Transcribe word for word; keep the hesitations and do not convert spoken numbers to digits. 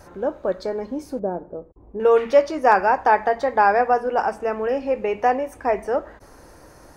आपलं पचनही सुधारतं। लोणच्याची जागा ताटाच्या डाव्या बाजूला असल्यामुळे हे बेतानेच खायचं